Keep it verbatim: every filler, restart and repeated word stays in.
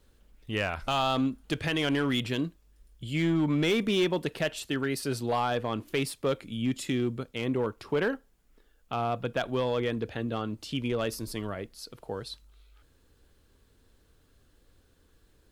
Yeah. Um, depending on your region. You may be able to catch the races live on Facebook, YouTube, and or Twitter. Uh, but that will, again, depend on T V licensing rights, of course.